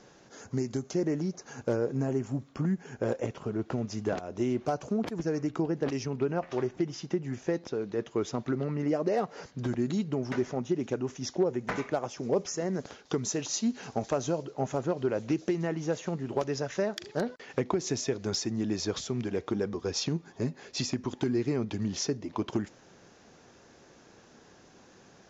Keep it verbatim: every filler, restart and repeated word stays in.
Mais de quelle élite euh, n'allez-vous plus euh, être le candidat? Des patrons que vous avez décorés de la Légion d'honneur pour les féliciter du fait d'être simplement milliardaires? De l'élite dont vous défendiez les cadeaux fiscaux avec des déclarations obscènes comme celle-ci en faveur de, en faveur de la dépénalisation du droit des affaires? Hein? À quoi ça sert d'enseigner les heures sombres de la collaboration, hein, si c'est pour tolérer en deux mille sept des contrôles